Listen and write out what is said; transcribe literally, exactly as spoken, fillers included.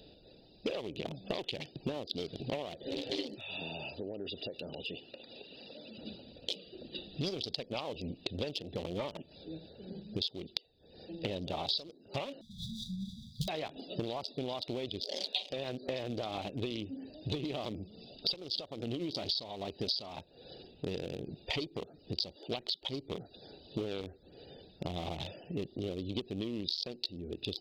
There we go. Okay, now it's moving. All right. The wonders of technology. You know, there's a technology convention going on this week. And, uh, some, huh? Yeah, yeah, in Lost, in Lost Wages. And, and uh, the, the, um, some of the stuff on the news I saw, like this uh, uh, paper, it's a flex paper, where Uh, it, you know, you get the news sent to you. It just